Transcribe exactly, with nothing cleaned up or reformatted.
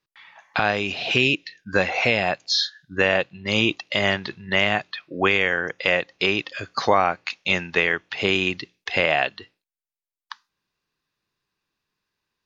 I hate the hats that Nate and Nat wear at eight o'clock in their paid pad.